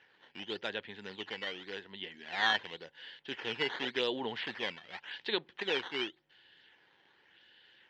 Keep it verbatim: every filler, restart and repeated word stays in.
一个大家平时能够见到的一个什么演员啊什么的，就纯粹是一个乌龙事件嘛，这个这个是